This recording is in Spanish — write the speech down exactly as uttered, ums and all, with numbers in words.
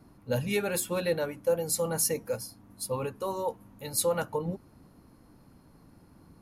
Las liebres suelen habitar en zonas secas, sobre todo en zonas con mucha